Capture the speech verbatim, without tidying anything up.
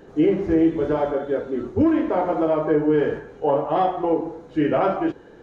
एक से एक बजा करके अपनी पूरी ताकत लगाते हुए और आप लोग श्री राज के